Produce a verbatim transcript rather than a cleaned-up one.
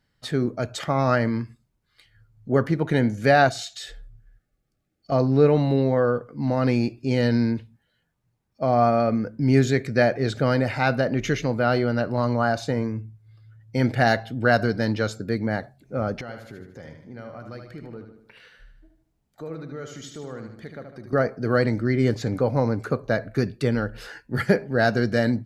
to a time where people can invest a little more money in um, music that is going to have that nutritional value and that long-lasting impact rather than just the Big Mac uh, drive-through thing. You know, I'd like people to go to the grocery store and pick up the right, the right ingredients and go home and cook that good dinner rather than